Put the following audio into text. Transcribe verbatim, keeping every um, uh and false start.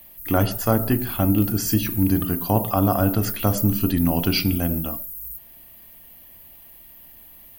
Gleichzeitig handelt es sich um den Rekord aller Altersklassen für die nordischen Länder.